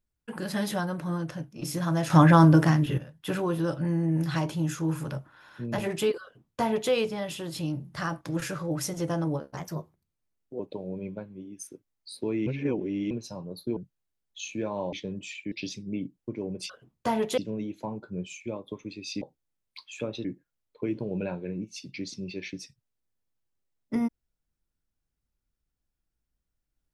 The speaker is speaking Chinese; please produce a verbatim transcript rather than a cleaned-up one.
可是很喜欢跟朋友他一起躺在床上的感觉，就是我觉得嗯还挺舒服的。但嗯，是这个但是这一件事情它不适合我现阶段的我来做。我懂，我明白你的意思。所以，这是唯一这么想的，所以我们需要提升去执行力，或者我们其但是这其中的一方可能需要做出一些牺牲，需要去推动我们两个人一起执行一些事情。嗯。